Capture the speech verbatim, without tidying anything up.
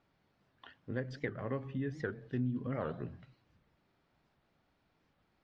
Let's get out of here, said the new arrival.